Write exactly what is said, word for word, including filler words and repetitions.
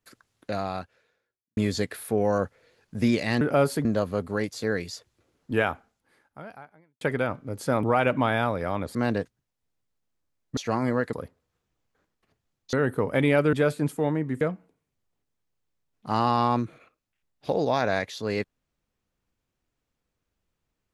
uh, music for the end of a great series. Yeah. I, I, I'm going to check it out. That sounds right up my alley, honestly. Recommend it. Strongly recommend. Very cool. Any other suggestions for me before? Um, whole lot, actually.